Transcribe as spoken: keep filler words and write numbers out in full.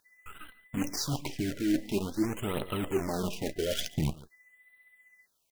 Die Zughebel den Winter allgemein verbersten.